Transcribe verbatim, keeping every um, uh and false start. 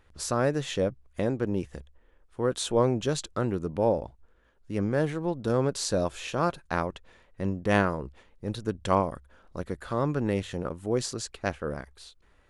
beside the ship and beneath it, for it swung just under the ball. The immeasurable dome itself shot out and down into the dark like a combination of voiceless cataracts.